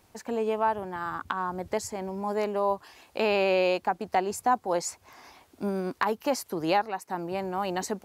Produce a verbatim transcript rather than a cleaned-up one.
Es que le llevaron a, a meterse en un modelo eh, capitalista, pues mmm, hay que estudiarlas también, ¿no? Y no se